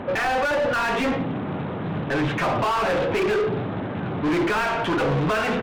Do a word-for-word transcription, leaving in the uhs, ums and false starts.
Ever Najib and his cabal has taken with regard to the money